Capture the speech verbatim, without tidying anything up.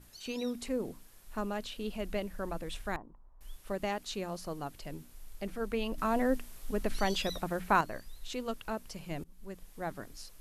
She knew, too, how much he had been her mother's friend. For that she also loved him, and for being honored with the friendship of her father, she looked up to him with reverence.